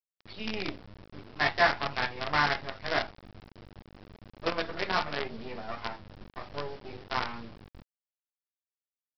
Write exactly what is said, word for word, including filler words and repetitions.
ที่แม็กซ์ทำงานนี้มากนะครับแค่แบบเออมันจะไม่ทำอะไรอย่างนี้แล้วครับขอโทษจริงๆตาม